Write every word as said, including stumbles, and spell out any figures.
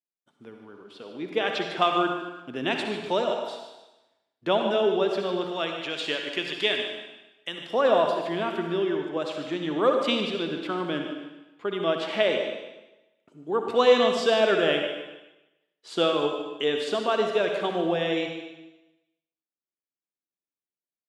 the river. So we've got you covered. The next week, playoffs. Don't know what's going to look like just yet because, again, in the playoffs, if you're not familiar with West Virginia, road team's going to determine pretty much, hey, we're playing on Saturday, so if somebody's got to come away